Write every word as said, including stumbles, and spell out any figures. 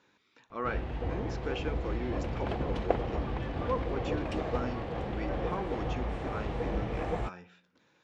Alright, the next question for you is thought provoking. What would you define with how would you define winning at life?